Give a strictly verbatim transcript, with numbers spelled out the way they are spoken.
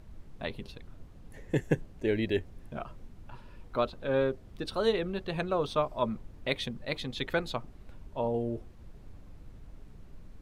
Jeg er ikke helt sikker. Det er jo lige det. Ja. Godt. Øh, det tredje emne, det handler jo så om action, action-sekvenser, og